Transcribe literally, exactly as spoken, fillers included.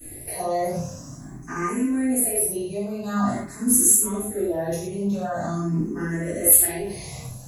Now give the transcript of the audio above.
Color. I'm wearing a size medium right now. It comes small through large. We didn't do our own monitor this time.